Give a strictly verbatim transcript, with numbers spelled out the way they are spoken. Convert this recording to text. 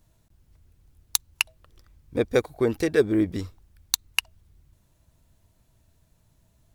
Mepɛ kokonte da bere bi.